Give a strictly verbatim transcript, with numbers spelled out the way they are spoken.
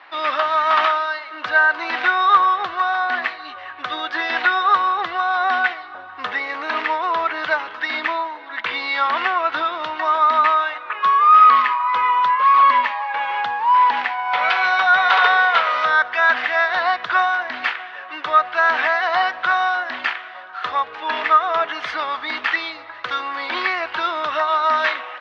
ছবিটি তুমি